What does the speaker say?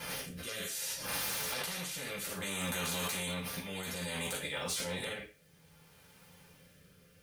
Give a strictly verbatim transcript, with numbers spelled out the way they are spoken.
gets attention for being good looking more than anybody else, right?